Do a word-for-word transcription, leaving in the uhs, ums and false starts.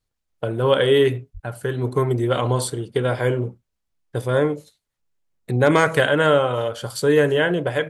فاللي هو ايه، فيلم كوميدي بقى مصري كده حلو، انت فاهم. انما كأنا شخصيا يعني بحب